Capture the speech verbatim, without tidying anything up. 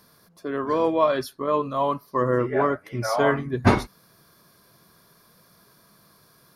Todorova is well known for her work concerning the history